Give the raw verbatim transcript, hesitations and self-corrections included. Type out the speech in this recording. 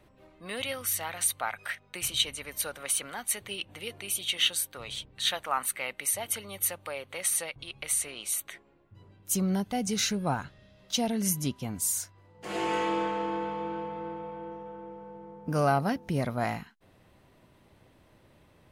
Мюрил Сарас Парк, тысяча девятьсот восемнадцатый — две тысячи шестой, шотландская писательница, поэтесса и эссеист. «Темнота дешева», Чарльз Диккенс. Глава первая.